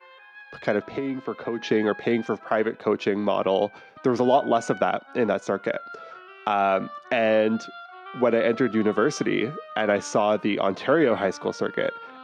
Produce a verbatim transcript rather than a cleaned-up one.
kind of paying for coaching or paying for private coaching model, there was a lot less of that in that circuit. Um, and when I entered university and I saw the Ontario high school circuit,